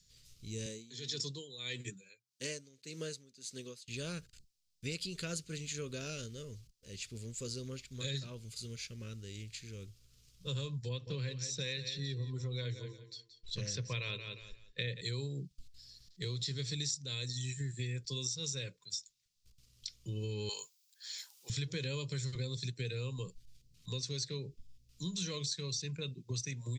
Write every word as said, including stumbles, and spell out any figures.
E aí... Já tinha tudo online, né? É, não tem mais muito esse negócio de, ah, vem aqui em casa pra gente jogar. Não, é tipo, vamos fazer uma, uma é. call, vamos fazer uma chamada aí, a gente joga. Aham, uhum, bota, bota o headset, headset e vamos jogar, jogar junto. junto. Só é, que separado. É, eu, eu tive a felicidade de viver todas essas épocas. O, o fliperama, pra jogar no fliperama, uma das coisas que eu... Um dos jogos que eu sempre gostei muito